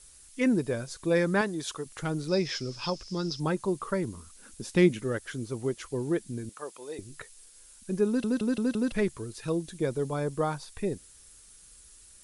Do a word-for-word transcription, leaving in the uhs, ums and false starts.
In the desk lay a manuscript translation of Hauptmann's Michael Kramer, the stage directions of which were written in purple ink, and a little, little, little, little papers held together by a brass pin.